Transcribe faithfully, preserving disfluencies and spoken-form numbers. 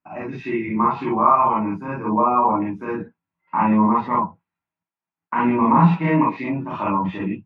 איזושהי משהו וואו, אני עושה את זה וואו, אני עושה את זה, אני ממש לא. אני ממש כן מגשים את החלום שלי.